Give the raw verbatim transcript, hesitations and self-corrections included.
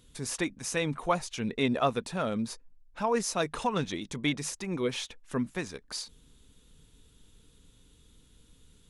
To state the same question in other terms, how is psychology to be distinguished from physics?